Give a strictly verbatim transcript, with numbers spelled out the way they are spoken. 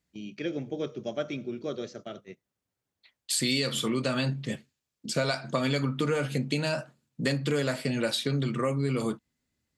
y creo que un poco tu papá te inculcó toda esa parte. Sí, absolutamente. O sea, la, para mí la cultura argentina, dentro de la generación del rock de los